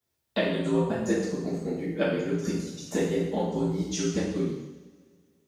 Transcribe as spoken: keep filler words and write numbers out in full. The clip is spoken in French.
Elle ne doit pas être confondue avec l'autre équipe italienne Androni Giocattoli.